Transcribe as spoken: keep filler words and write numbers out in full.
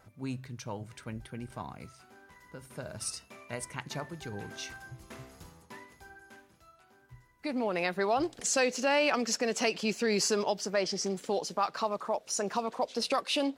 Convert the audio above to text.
weed control for twenty twenty-five. But first, let's catch up with George. Good morning, everyone. So today I'm just going to take you through some observations and thoughts about cover crops and cover crop destruction.